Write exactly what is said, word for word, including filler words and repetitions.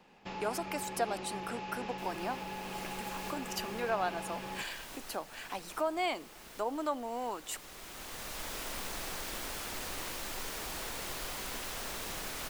여섯 개 숫자 맞춘 그, 그 복권이요? 복권도 종류가 많아서. 그쵸? 아, 이거는 너무너무 축